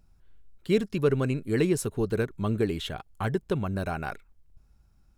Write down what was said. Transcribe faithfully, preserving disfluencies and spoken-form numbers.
கீர்த்திவர்மனின் இளைய சகோதரர் மங்களேஷா அடுத்த மன்னரானார்.